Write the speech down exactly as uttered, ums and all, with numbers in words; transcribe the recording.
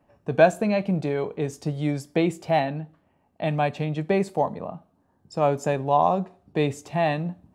the best thing I can do is to use base ten and my change of base formula. So I would say log base ten